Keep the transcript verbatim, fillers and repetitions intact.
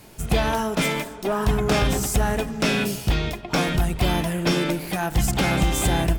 Doubts running around inside of me. Oh my God, I really have the scars inside of